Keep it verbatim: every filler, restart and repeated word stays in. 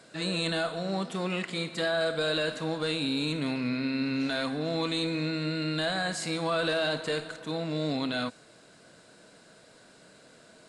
الذين أوتوا الكتاب لتبيننه للناس ولا تكتمونه